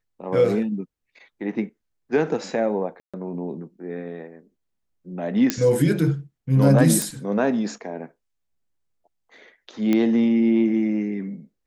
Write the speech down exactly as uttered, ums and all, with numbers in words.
Tava uhum. lendo. Ele tem tanta célula no, no, no, é, no nariz. No ouvido? No, no nariz. nariz. No nariz, cara. Que ele...